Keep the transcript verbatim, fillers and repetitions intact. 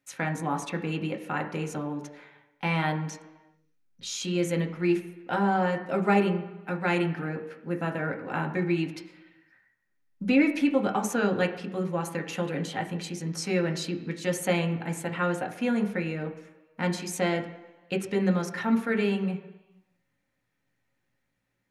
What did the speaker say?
friends lost her baby at five days old, and she is in a grief, uh, a writing, a writing group with other uh, bereaved, bereaved people, but also like people who've lost their children. She, I think she's in two, and she was just saying, I said, how is that feeling for you? And she said, it's been the most comforting